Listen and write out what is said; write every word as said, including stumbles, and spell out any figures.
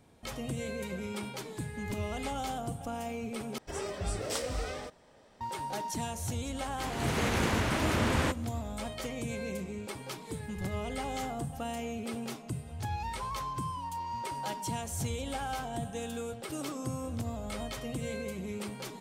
भोला पाई अच्छा सिला मते भोला पाई अच्छा सिला दिलु तू मते